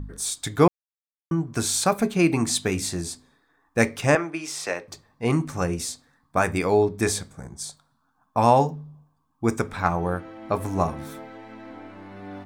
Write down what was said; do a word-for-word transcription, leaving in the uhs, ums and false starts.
to go beyond the suffocating spaces that can be set in place by the old disciplines, all with the power of love.